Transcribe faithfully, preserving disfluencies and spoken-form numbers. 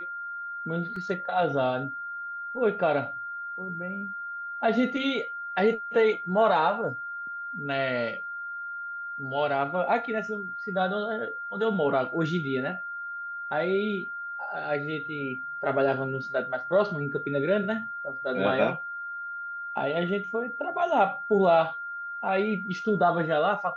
menos que ser casado. Foi, cara. Foi bem. A gente, a gente morava, né? Morava aqui nessa cidade onde onde eu moro hoje em dia, né? Aí a a gente trabalhava numa cidade mais próxima, em Campina Grande, né? Uma cidade Aham. maior. Aí a gente foi trabalhar por lá. Aí estudava já lá,